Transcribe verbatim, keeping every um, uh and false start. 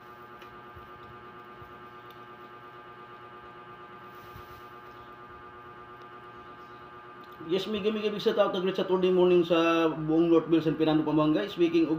Yes, Miggy Miggy, big shout out to great Saturday morning sa buong North Bills and Pinano, Pampanga. Speaking of